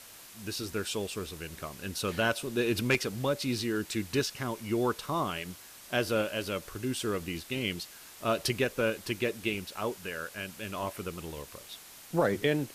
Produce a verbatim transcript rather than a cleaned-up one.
this is their sole source of income. And so that's what it makes it much easier to discount your time as a as a producer of these games uh, to get the to get games out there and, and offer them at a lower price. Right. And